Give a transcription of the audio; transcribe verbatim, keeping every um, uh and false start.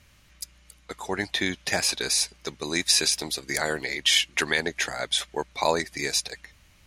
According to Tacitus, the belief systems of the Iron Age Germanic tribes were polytheistic.